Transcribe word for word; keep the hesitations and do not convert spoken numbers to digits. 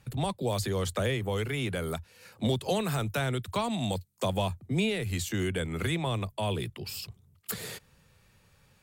että makuasioista ei voi riidellä, mutta onhan tämä nyt kammottava miehisyyden riman alitus.